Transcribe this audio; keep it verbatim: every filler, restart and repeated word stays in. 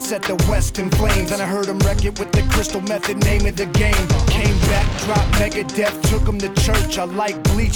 set the West in flames, and I heard him wreck it with the crystal method, name of the game. Came back, dropped Megadeth, took him to church. I like Bleach.